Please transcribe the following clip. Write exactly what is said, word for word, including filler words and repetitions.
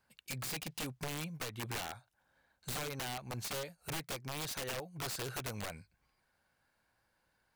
एग्जिकिउटिभनि बायदिब्ला जयना मोनसे रिटेकनि सायाव गोसो होदोंमोन।